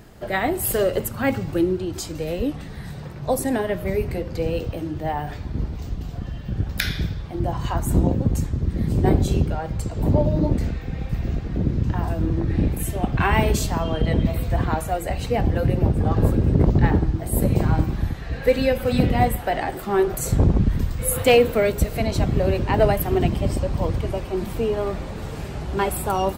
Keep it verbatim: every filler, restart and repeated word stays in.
Guys, so it's quite windy today. Also not a very good day in the in the household. Naji got a cold, um, so I showered and left the house. I was actually uploading a vlog for you, um, a sit down video for you guys, but I can't stay for it to finish uploading, otherwise I'm gonna catch the cold because I can feel myself